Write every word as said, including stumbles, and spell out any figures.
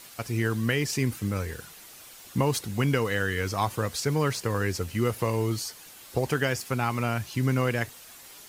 to hear may seem familiar. Most window areas offer up similar stories of U F Os, poltergeist phenomena, humanoid activity,